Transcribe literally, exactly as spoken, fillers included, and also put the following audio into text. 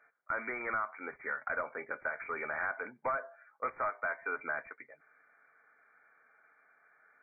I'm being an optimist here. I don't think that's actually going to happen, but let's talk back to this matchup again.